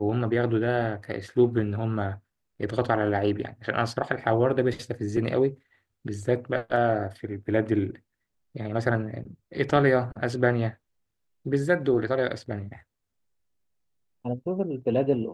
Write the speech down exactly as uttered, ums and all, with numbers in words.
وهم بياخدوا ده كأسلوب إن هم يضغطوا على اللعيب يعني. عشان أنا الصراحة الحوار ده بيستفزني قوي، بالذات بقى في البلاد ال... يعني مثلا إيطاليا أسبانيا، بالذات دول إيطاليا وأسبانيا. انا بشوف البلاد